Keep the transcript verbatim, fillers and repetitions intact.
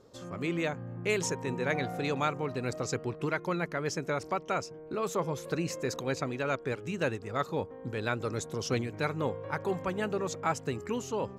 Su familia, él se tenderá en el frío mármol de nuestra sepultura con la cabeza entre las patas, los ojos tristes con esa mirada perdida desde abajo, velando nuestro sueño eterno, acompañándonos hasta incluso